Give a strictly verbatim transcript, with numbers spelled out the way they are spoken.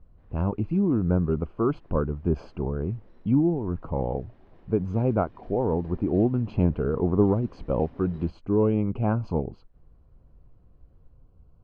Now, if you remember the first part of this story, you will recall that Zydak quarreled with the old enchanter over the right spell for destroying castles.